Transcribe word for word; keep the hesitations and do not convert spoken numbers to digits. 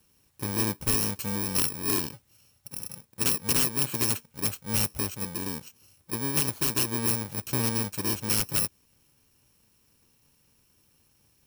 to really pour into you in that way. Uh, but, but once again, that's, that's my personal beliefs. But we want to thank everyone for tuning in to this matter.